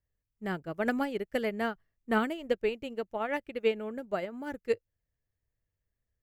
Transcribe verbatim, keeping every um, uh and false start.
நான் கவனமா இருக்கலன்னா நானே இந்த பெயிண்டிங்க பாழாக்கிடுவேனோன்னு பயமா இருக்கு.